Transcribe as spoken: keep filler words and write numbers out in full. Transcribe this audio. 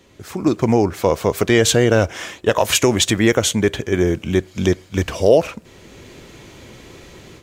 fuldt ud på mål for, for, for det, jeg sagde der. Jeg kan godt forstå, hvis det virker sådan lidt, øh, lidt, lidt, lidt hårdt.